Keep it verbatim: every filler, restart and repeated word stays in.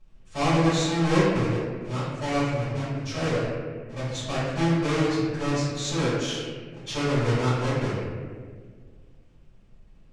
Following Sioux Roadway, not far from the Mountain Trail, but despite three days of constant search, the children were not located.